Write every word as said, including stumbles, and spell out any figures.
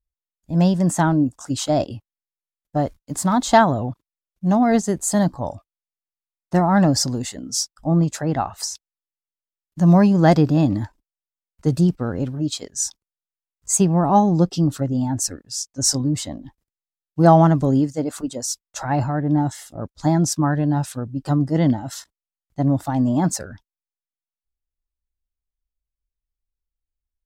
It may even sound cliché, but it's not shallow, nor is it cynical. There are no solutions, only trade-offs. The more you let it in, the deeper it reaches. See, we're all looking for the answers, the solution. We all want to believe that if we just try hard enough, or plan smart enough, or become good enough, then we'll find the answer.